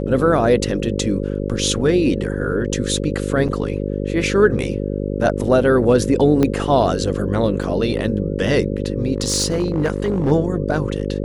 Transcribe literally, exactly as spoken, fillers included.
Whenever I attempted to persuade her to speak frankly, she assured me that the letter was the only cause of her melancholy and begged me to say nothing more about it.